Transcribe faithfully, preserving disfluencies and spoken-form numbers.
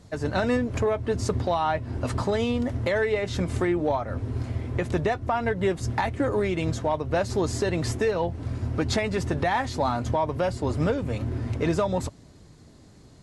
Has an uninterrupted supply of clean, aeration-free water. If the depth finder gives accurate readings while the vessel is sitting still, but changes to dash lines while the vessel is moving, it is almost